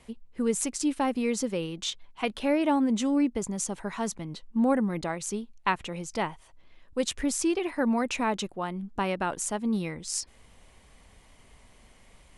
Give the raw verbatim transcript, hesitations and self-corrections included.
who was sixty-five years of age, had carried on the jewelry business of her husband, Mortimer Darcy, after his death, which preceded her more tragic one by about seven years.